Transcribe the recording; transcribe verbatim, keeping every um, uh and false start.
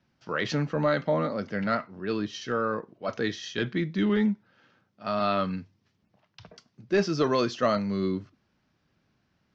desperation for my opponent. Like, they're not really sure what they should be doing. Um, this is a really strong move.